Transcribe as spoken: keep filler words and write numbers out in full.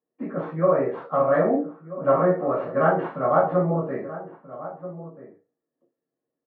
L'edificació és, arreu, de rebles grans travats amb morter.